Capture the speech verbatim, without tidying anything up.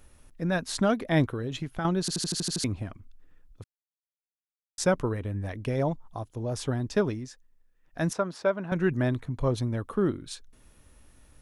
In that snug anchorage he found his seeing him, separated in that gale off the Lesser Antilles, and some seven hundred men composing their crews.